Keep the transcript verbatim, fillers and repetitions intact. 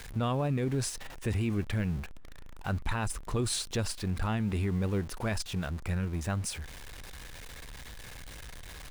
Now I noticed that he returned, and passed close just in time to hear Millard's question and Kennedy's answer.